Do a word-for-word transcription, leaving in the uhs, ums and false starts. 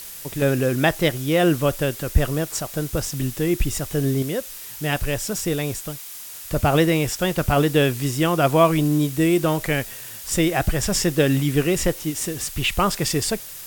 Donc, le, le matériel va te, te permettre certaines possibilités puis certaines limites, mais après ça, c'est l'instinct. Tu as parlé d'instinct, tu as parlé de vision, d'avoir une idée. Donc, un, c'est, après ça, c'est de livrer cette... C'est, puis je pense que c'est ça